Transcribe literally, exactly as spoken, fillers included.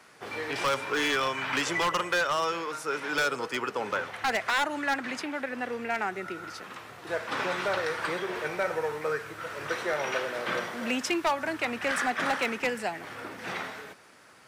Bleaching പൗഡറിന്റെ ആ ഇതിലായിരുന്നു തീപിടുത്തം ഉണ്ടായത്. അതെ, ആ റൂമിലാണ്, ബ്ലീച്ചിങ് പൗഡർ ഇരുന്ന റൂമിലാണ് ആദ്യം തീ പിടിച്ചത്. ബ്ലീച്ചിങ് പൗഡറും കെമിക്കൽസ്, മറ്റുള്ള കെമിക്കൽസ് ആണ്.